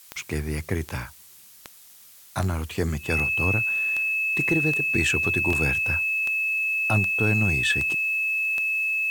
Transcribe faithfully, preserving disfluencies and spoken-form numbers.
σκεύη ακριτά. Αναρωτιέμαι καιρό τώρα τι κρύβεται πίσω από την κουβέρτα. Αν το εννοείς εκεί.